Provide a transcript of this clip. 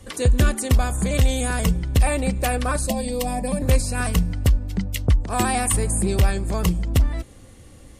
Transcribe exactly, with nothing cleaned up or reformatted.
Take nothing but feeling high. Anytime I saw you, I don't shine. Oh, yeah, sexy wine for me.